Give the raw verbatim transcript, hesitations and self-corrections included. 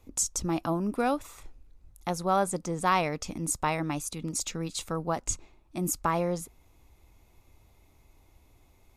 to my own growth, as well as a desire to inspire my students to reach for what inspires